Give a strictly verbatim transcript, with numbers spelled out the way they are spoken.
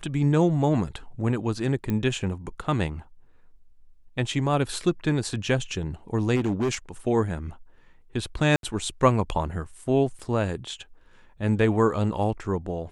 to be no moment when it was in a condition of becoming, and she might have slipped in a suggestion or laid a wish before him. His plans were sprung upon her full-fledged, and they were unalterable.